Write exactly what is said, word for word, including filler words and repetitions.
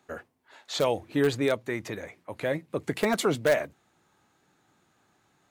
So here's the update today, okay? Look, the cancer is bad.